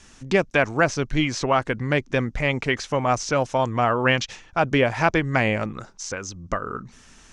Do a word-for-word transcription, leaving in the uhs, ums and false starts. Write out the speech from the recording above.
get that recipe so I could make them pancakes for myself on my ranch, I'd be a happy man, says Bird.